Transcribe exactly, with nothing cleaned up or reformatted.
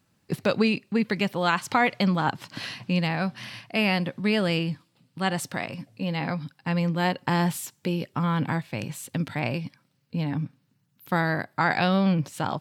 but we, we forget the last part in love, you know, and really let us pray, you know, I mean, let us be on our face and pray, you know, for our own self,